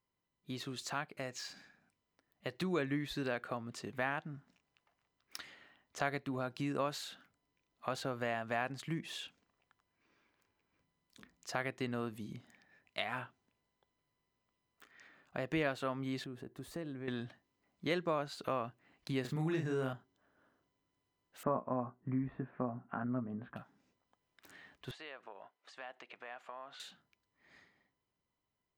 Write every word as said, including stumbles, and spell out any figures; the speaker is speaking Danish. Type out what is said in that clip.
Jesus, tak, at, at du er lyset, der er kommet til verden. Tak, at du har givet os også at være verdens lys. Tak, at det er noget, vi er. Og jeg beder os om, Jesus, at du selv vil hjælpe os og give os muligheder for at lyse for andre mennesker. Du ser, hvor svært det kan være for os.